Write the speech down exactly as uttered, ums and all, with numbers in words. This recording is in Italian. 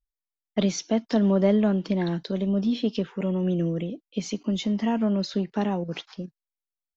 Rispetto al modello antenato le modifiche furono minori e si concentrarono sui paraurti.